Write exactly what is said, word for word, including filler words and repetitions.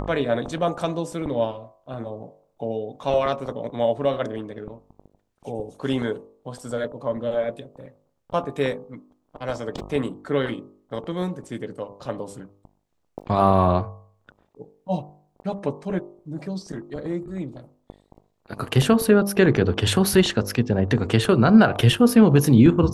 っぱりあの一番感動するのは、あの、こう、顔洗ったとか、まあお風呂上がりでもいいんだけど、こう、クリーム、保湿剤、こう顔にガーってやって、パって手、離したとき、手に黒いのがブブンってついてると感動する。ああ、やっぱ取れ、抜け落ちてる。いや、えぐいみたいな。なんか化粧水はつけるけど、化粧水しかつけてない。っていうか、化粧、なんなら化粧水も別に言うほど